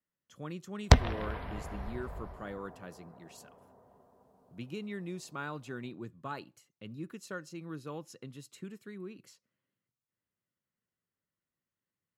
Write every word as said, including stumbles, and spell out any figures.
twenty twenty-four is the year for prioritizing yourself. Begin your new smile journey with Byte, and you could start seeing results in just two to three weeks.